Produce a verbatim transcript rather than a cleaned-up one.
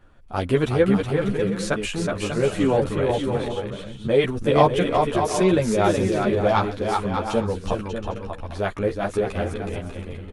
I give it him, give it him with the exception of a few alterations made with the object of concealing the identity of the actors from the general public, exactly as they came.